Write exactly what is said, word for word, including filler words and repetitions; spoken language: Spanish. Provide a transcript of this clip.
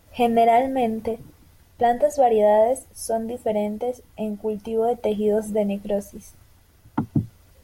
Generalmente, plantas variedades son diferentes en cultivo de tejidos de necrosis.